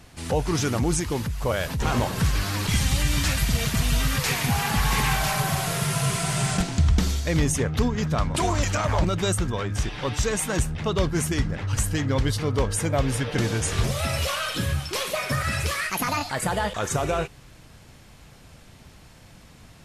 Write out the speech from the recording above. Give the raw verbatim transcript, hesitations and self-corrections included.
okružena muzikom koja je tamo. Emisija Tu i tamo. Tu i tamo. Na dvesta dvojici. Od šesnaest pa dok ne stigne. A stigne obično do sedamnaest trideset. A sada? A sada? A sada?